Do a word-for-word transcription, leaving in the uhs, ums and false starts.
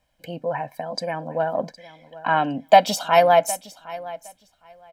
people have felt around the world. Um, that just highlights